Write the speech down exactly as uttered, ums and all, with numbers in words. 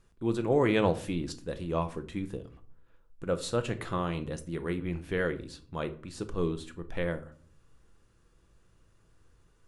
It was an oriental feast that he offered to them, but of such a kind as the Arabian fairies might be supposed to prepare.